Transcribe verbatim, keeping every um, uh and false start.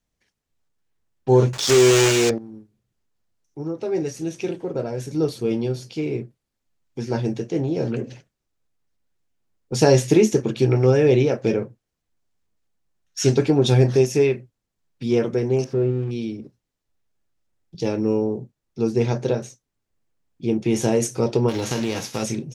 porque uno también les tienes que recordar a veces los sueños que pues la gente tenía, ¿no? O sea, es triste porque uno no debería, pero siento que mucha gente se pierde en eso y ya no los deja atrás y empieza es, a tomar las salidas fáciles.